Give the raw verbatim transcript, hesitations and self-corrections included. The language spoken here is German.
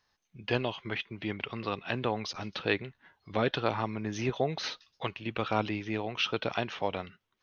Dennoch möchten wir mit unseren Änderungsanträgen weitere Harmonisierungs- und Liberalisierungsschritte einfordern.